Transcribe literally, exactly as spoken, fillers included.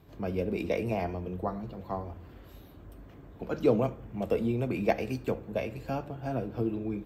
mà giờ nó bị gãy ngàm mà mình quăng ở trong kho cũng ít dùng lắm, mà tự nhiên nó bị gãy cái trục, gãy cái khớp đó, thế là hư luôn nguyên.